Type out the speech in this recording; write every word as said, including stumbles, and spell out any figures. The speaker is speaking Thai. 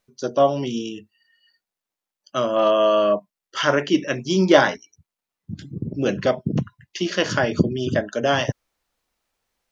จะต้องมีเอ่อภารกิจอันยิ่งใหญ่เหมือนกับที่ใครๆเขามีกันก็ได้